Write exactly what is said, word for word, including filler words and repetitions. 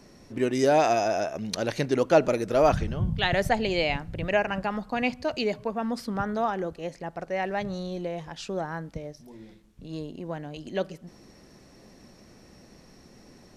Prioridad a, a, a la gente local para que trabaje, ¿no? Claro, esa es la idea. Primero arrancamos con esto y después vamos sumando a lo que es la parte de albañiles, ayudantes. Muy bien. Y, y bueno, y lo que